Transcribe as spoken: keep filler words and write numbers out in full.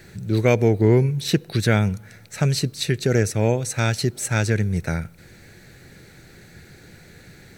누가복음 십구 장 삼십칠 절에서 사십사 절입니다.